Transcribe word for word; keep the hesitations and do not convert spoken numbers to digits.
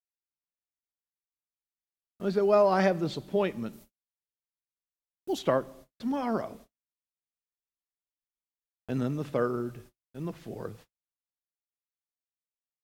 I said, well, I have this appointment. We'll start tomorrow. And then the third and the fourth.